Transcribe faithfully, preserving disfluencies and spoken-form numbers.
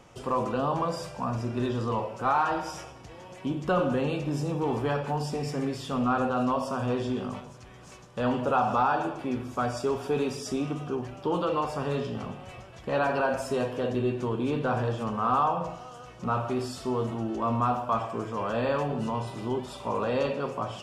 programas com as igrejas locais e também desenvolver a consciência missionária da nossa região. É um trabalho que vai ser oferecido por toda a nossa região. Quero agradecer aqui a diretoria da regional, na pessoa do amado pastor Joel, nossos outros colegas, pastor